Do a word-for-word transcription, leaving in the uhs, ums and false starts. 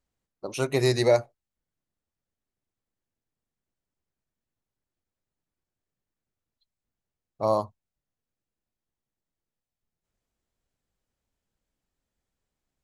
طب شركة ايه دي بقى؟ اه.